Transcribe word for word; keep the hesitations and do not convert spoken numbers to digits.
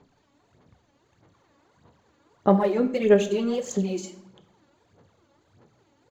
О моем перерождении в слизь.